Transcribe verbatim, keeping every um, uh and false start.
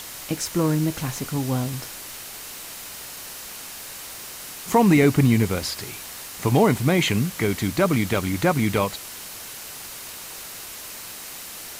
exploring the classical world. From the Open University. For more information, go to w w w dot